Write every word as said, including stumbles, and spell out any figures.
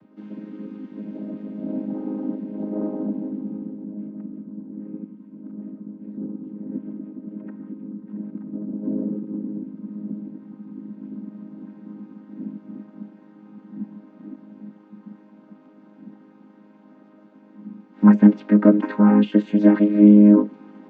Moi c'est un petit peu comme toi, je suis arrivé au